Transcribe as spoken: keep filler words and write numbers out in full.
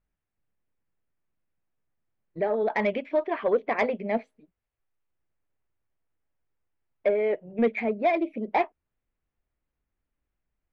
لا والله، انا جيت فتره حاولت اعالج نفسي. أه متهيألي في الاكل.